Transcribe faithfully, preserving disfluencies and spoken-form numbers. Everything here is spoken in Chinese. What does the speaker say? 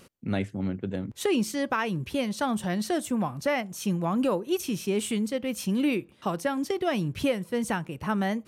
nice moment with them。 摄影师把影片上传社群网站，请网友一起协寻这对情侣，好将这段影片分享给他们。